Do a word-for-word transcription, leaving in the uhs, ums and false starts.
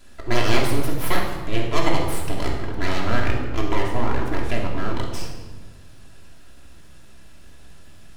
My absence itself being evidence to them of my alarm, and therefore of my fatal knowledge.